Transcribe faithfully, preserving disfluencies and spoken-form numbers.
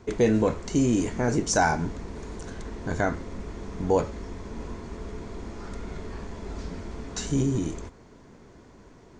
เป็นบทที่ห้าสิบสามนะครับบทที่